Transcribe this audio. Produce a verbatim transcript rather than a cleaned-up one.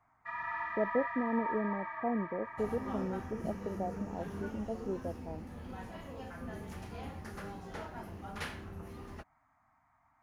Der Burgname ehemals Hainburg beruht vermutlich auf dem weiten Ausblick in das Wesertal.